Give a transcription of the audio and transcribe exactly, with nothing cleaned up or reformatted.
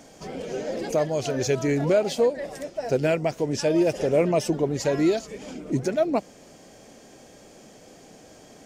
Estamos en el sentido inverso, tener más comisarías, tener más subcomisarías y tener más